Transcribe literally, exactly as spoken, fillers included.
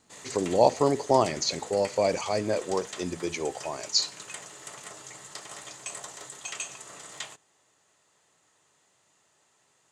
for law firm clients and qualified high net worth individual clients.